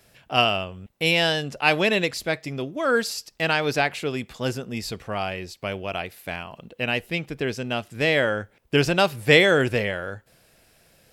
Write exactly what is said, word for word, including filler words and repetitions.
Um, and I went in expecting the worst, and I was actually pleasantly surprised by what I found. And I think that there's enough there. There's enough there there